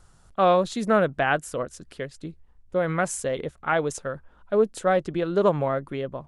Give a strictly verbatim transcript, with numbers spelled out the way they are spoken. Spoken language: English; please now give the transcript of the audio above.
Oh, she's not a bad sort, said Kirsty, though I must say if I was her, I would try to be a little more agreeable.